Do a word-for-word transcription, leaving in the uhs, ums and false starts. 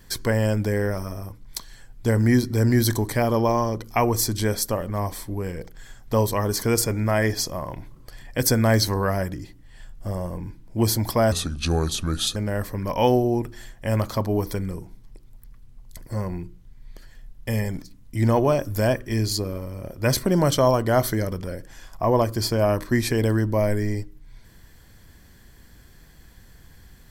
expand their uh, their music their musical catalog, I would suggest starting off with those artists because it's a nice um, it's a nice variety um, with some classic joints mixed in there from the old and a couple with the new. Um, and you know what? That is uh, that's pretty much all I got for y'all today. I would like to say I appreciate everybody